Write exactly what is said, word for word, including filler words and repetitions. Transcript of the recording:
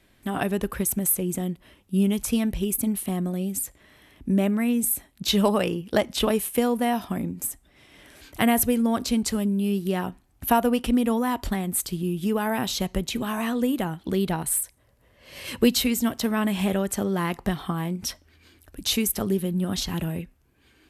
Now, over the Christmas season, unity and peace in families, memories, joy. Let joy fill their homes. And as we launch into a new year, Father, we commit all our plans to you. You are our shepherd. You are our leader. Lead us. We choose not to run ahead or to lag behind, but choose to live in your shadow.